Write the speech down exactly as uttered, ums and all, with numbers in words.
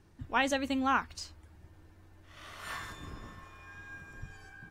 Why is everything locked?